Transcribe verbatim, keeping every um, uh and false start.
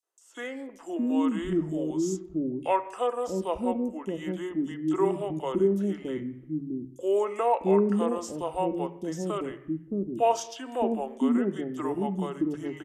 ସିଂଭୂମରେ ହୋସ୍ ଅଠରଶହ କୋଡ଼ିଏରେ ବିଦ୍ରୋହ କରିଥିଲେ। କୋଲ ଅଠରଶହ ବତିଶରେ ପଶ୍ଚିମବଙ୍ଗରେ ବିଦ୍ରୋହ କରିଥିଲେ।